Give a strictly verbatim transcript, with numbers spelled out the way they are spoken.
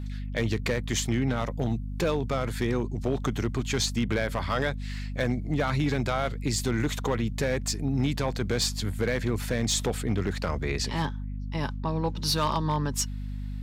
En je kijkt dus nu naar ontelbaar veel wolkendruppeltjes die blijven hangen. En ja, hier en daar is de luchtkwaliteit niet al te best. Vrij veel fijn stof in de lucht aanwezig. Ja, ja, maar we lopen dus wel allemaal met